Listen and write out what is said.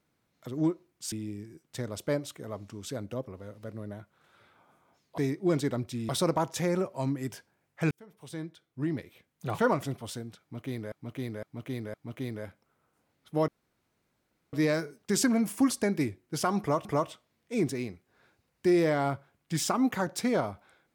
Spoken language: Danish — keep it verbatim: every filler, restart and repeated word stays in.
altså uanset om de taler spansk, eller om du ser en dub, eller hvad, hvad det nu end er. Det er uanset om de... Og så er der bare tale om et halvfems procent remake. No. femoghalvfems procent, måske endda, måske endda, måske endda, måske endda. Hvor det er, det er simpelthen fuldstændig det samme plot, plot, en til en. Det er de samme karakterer,